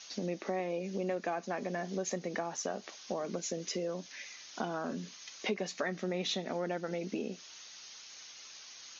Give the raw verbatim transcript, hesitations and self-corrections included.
when we pray, we know God's not going to listen to gossip or listen to um, pick us for information or whatever it may be.